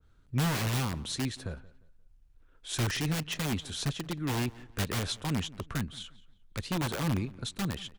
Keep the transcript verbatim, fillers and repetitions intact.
No alarm seized her, so she had changed to such a degree that it astonished the prince, but he was only astonished.